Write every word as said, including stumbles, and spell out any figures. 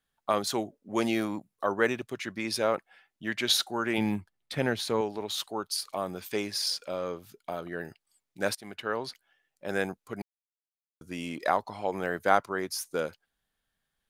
Um, so when you are ready to put your bees out, you're just squirting ten or so little squirts on the face of uh, your nesting materials, and then putting the alcohol in there evaporates, the